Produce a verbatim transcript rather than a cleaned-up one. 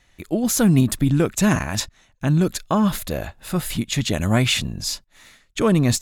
They also need to be looked at and looked after for future generations. Joining us